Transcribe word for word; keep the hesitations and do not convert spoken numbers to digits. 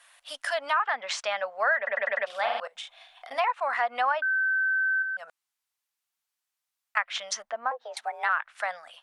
He could not understand a word of the language, and therefore had no idea actions that the monkeys were not friendly.